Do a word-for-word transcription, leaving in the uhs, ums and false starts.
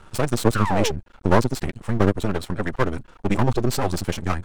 Besides this source of information, the laws of the state, framed by representatives from every part of it, will be almost of themselves a sufficient guide.